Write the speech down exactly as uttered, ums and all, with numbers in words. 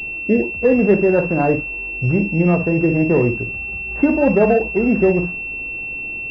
e M V P das finais de mil novecentos e oitenta e oito. Triple Double em jogos